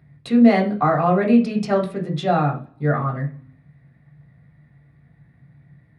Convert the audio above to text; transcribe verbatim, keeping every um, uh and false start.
Two men are already detailed for the job, Your Honor.